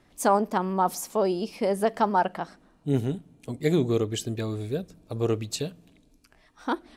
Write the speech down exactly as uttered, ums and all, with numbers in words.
co on tam ma w swoich zakamarkach. Mhm. Jak długo robisz ten biały wywiad? Albo robicie? Aha.